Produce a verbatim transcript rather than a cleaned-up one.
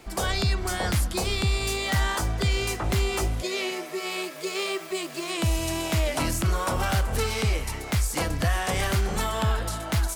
Твои мозги, а ты беги, беги, беги. И снова ты, седая ночь.